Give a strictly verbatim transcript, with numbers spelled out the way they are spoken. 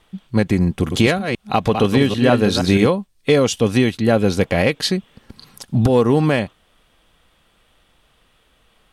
με την Τουρκία από το δύο χιλιάδες δύο έως το δύο χιλιάδες δεκαέξι. Μπορούμε